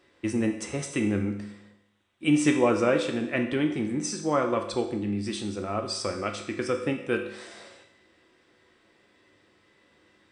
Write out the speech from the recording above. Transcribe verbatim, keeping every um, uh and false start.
and then testing them in civilization and, and doing things. And this is why I love talking to musicians and artists so much, because I think that